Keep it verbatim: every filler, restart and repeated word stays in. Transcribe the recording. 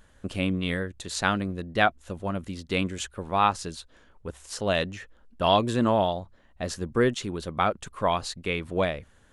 and came near to sounding the depth of one of these dangerous crevasses with sledge, dogs and all, as the bridge he was about to cross gave way.